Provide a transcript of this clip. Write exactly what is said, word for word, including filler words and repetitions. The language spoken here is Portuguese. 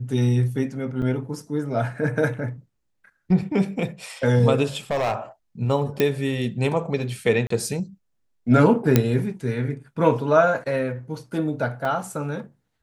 ter feito meu primeiro cuscuz lá. Mas É, deixa eu te falar, não teve nenhuma comida diferente assim? não teve, teve. Pronto, lá é, por ter muita caça, né?